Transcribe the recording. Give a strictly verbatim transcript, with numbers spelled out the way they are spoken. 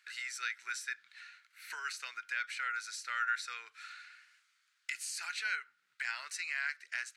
He's like listed first on the depth chart as a starter, so it's such a balancing act as